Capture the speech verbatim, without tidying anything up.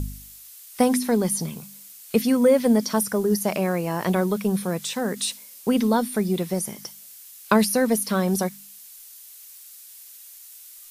Thanks for listening. If you live in the Tuscaloosa area and are looking for a church, we'd love for you to visit. Our service times are